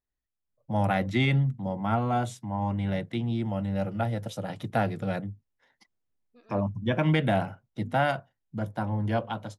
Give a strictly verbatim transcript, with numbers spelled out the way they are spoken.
Mau rajin, mau malas, mau nilai tinggi, mau nilai rendah ya terserah kita gitu kan. Kalau Mm-mm. kerja kan beda. Kita bertanggung jawab atas